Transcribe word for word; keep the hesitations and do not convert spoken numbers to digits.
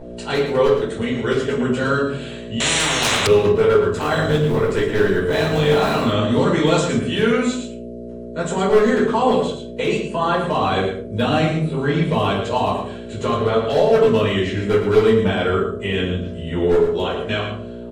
tightrope between risk and return. You want to build a better retirement. You want to take care of your family. I don't know. You want to be less confused? That's why we're here. Call us. eight five five, nine three five, talk to talk about all the money issues that really matter in your life. Now,